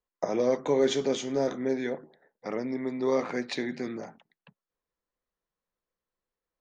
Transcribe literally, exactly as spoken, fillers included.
Halako gaixotasunak medio, errendimendua jaitsi egiten da.